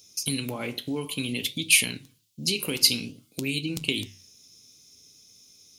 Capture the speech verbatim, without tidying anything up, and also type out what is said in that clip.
in white working in a kitchen, decorating wedding cake.